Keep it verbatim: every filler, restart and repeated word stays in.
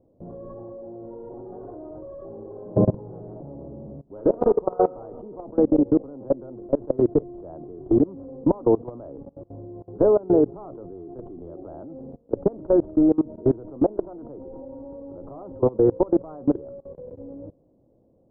Wherever required by Chief Operating Superintendent S A Fitch and his team, models were made. Though only part of the fifteen-year plan, the Kent Coast scheme is a tremendous undertaking. The cost will be forty-five million dollars.